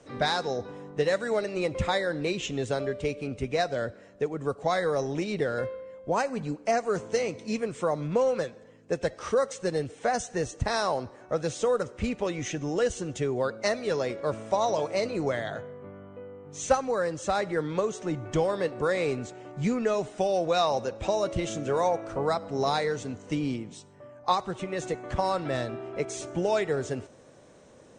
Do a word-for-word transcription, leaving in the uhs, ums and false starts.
battle that everyone in the entire nation is undertaking together that would require a leader, why would you ever think, even for a moment, that the crooks that infest this town are the sort of people you should listen to or emulate or follow anywhere? Somewhere inside your mostly dormant brains, you know full well that politicians are all corrupt liars and thieves, opportunistic con men, exploiters, and